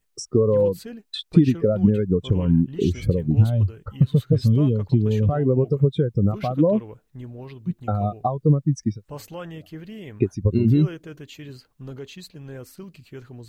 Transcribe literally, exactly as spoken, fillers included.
skoro štyrikrát nevedel, čo mám už robiť. Ja som videl, ty vole. Fakt, lebo to počuje, to napadlo a automaticky sa... Keď si potom...